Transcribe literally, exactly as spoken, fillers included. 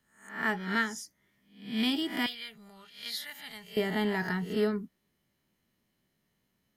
Además, Mary Tyler Moore es referenciada en la canción.